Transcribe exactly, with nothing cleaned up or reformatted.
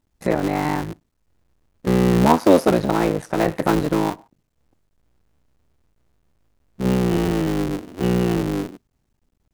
すよね。うーん、もうそろそろじゃないですかねって感じの。うーん、うーん。